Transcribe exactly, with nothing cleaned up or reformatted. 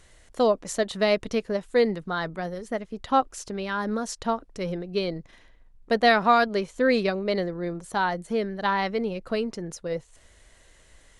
Thorpe is such a very particular friend of my brother's that if he talks to me I must talk to him again. But there are hardly three young men in the room besides him that I have any acquaintance with."